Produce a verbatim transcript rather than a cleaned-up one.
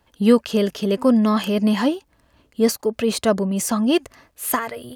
यो खेल खेलेको नहेर्ने है। यसको पृष्ठभूमि सङ्गीत साह्रै